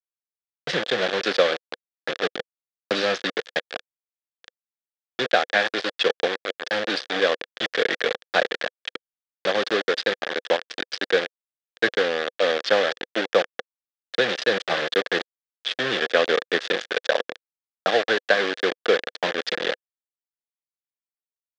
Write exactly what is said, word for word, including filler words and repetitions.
为什么对男生这招很特别？它就像是一个菜单，你打开就是九宫格，像日式料理一个一个菜的感觉，然后做一个现场的装置是跟这个呃交友软体互动的，所以你现场就可以虚拟的交流，可以现实的交流，然后会带入一些个人的创作经验。